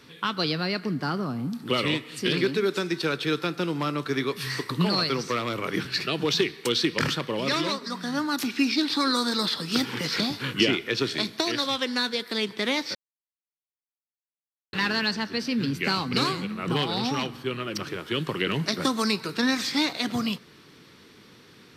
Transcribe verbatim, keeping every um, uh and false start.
Ah, pues ya me había apuntado, ¿eh? Claro. Sí, sí. Yo te veo tan dicharachero, tan tan humano, que digo, ¿cómo no hacer es. un programa de radio? No, pues sí, pues sí, vamos a probarlo. Yo lo, lo que veo más difícil son lo de los oyentes, ¿eh? Ya. Sí, eso sí. Esto es... no va a haber nadie que le interese. Bernardo, no seas pesimista, ya, hombre. ¿No? Bernardo, no. Demos una opción a la imaginación, ¿por qué no? Esto es bonito, tenerse es bonito.